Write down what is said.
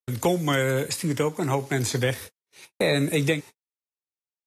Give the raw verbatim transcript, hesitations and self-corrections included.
Kom uh, stuurt ook een hoop mensen weg. En ik denk